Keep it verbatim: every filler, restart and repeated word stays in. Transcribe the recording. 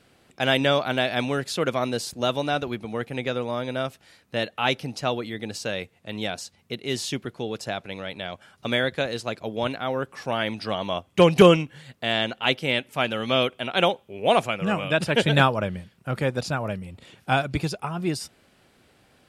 And I know, and, I, and we're sort of on this level now that we've been working together long enough that I can tell what you're going to say. And yes, it is super cool what's happening right now. America is like a one-hour crime drama. Dun dun. And I can't find the remote, and I don't want to find the no, remote. No, that's actually not what I mean. Okay, that's not what I mean. Uh, because obviously,